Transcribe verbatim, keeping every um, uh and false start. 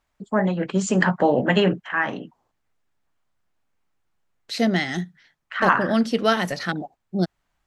ทุกคนเนี่ยอยู่ที่สิงคโปร์ไม่ได้อยู่ไทยใช่ไหมแต่ค่ะคุณอ้นคิดว่าอาจจะทำเหมือน